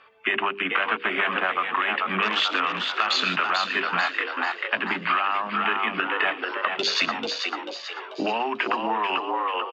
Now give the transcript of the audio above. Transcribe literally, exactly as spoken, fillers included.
It would be better for him to have a great millstone fastened around his neck and to be drowned in the depth of the sea. Woe to the world